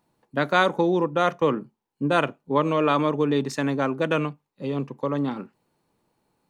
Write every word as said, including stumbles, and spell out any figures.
Dakar ko wuro dartol Ndar wonno lamorgo leydi Sénégal gadano e yonto kolonial.